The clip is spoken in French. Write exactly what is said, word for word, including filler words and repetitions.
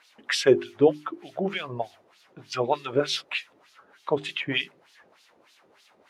accède donc au gouvernement Dzhornevsk constitué